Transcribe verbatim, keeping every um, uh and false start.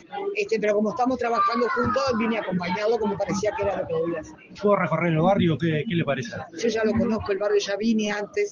este, pero como estamos trabajando juntos, vine a acompañarlo como parecía que era lo que debía hacer. ¿Puedo recorrer el barrio? ¿Qué, qué le parece? Yo ya lo conozco, el barrio ya vine antes.